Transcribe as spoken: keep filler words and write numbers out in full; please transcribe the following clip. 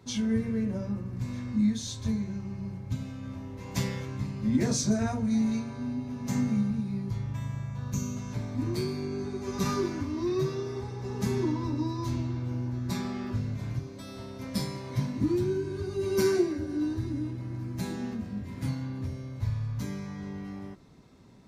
dreaming of you still. Yes, I will.